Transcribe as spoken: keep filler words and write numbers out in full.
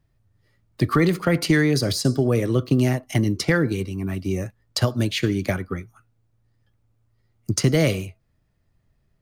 The creative criteria is our simple way of looking at and interrogating an idea to help make sure you got a great one. And today,